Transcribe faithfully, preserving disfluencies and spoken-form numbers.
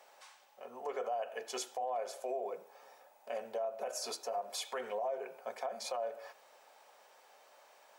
And look at that, it just fires forward, and uh, that's just um, spring loaded, okay? So